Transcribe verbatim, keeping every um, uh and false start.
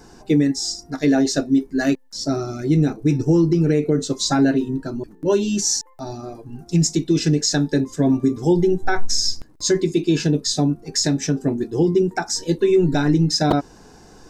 documents na kailangan i-submit, like sa, yun nga, withholding records of salary income of employees, um, institution exempted from withholding tax, certification of some exemption from withholding tax. Ito yung galing sa